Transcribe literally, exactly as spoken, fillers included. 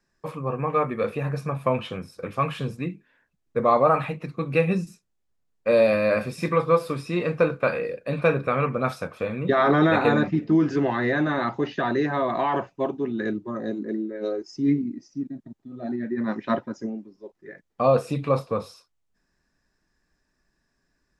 في البرمجه بيبقى في حاجه اسمها فانكشنز. الفانكشنز دي بتبقى عباره عن حته كود جاهز. آه، في السي بلس بلس والسي انت اللي بتاع... انت اللي بتعمله بنفسك، فاهمني؟ يعني انا انا لكن في تولز معينه اخش عليها اعرف برضو السي السي اللي انت بتقول عليها دي، انا مش عارف اسمهم بالظبط يعني. اه، سي بلس بلس.